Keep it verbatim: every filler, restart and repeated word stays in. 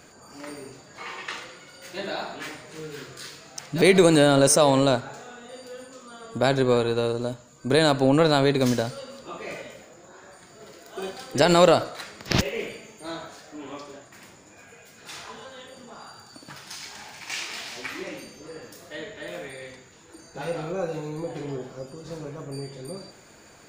wait கொஞ்சம் less ஆகும்ல battery power ஏதாவதுல brain அப்போ உன்னோட நான் வெயிட் கம்மிட்டா ஜான் நவரா அது